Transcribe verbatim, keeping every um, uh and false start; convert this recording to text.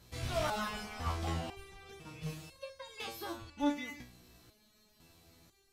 ¿Qué tal eso? Muy bien.